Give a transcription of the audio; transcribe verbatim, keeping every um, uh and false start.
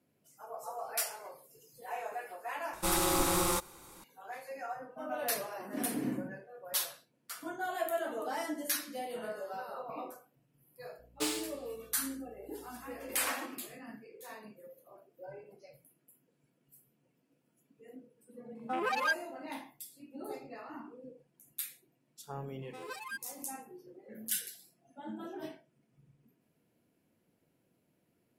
छ मिनट